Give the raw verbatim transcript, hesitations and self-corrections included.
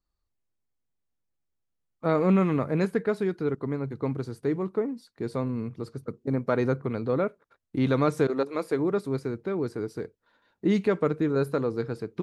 Ah, no, no, no. En este caso yo te recomiendo que compres stablecoins, que son los que está- tienen paridad con el dólar, y la más, se- las más seguras, U S D T o U S D C. Y que a partir de esta los dejas en tu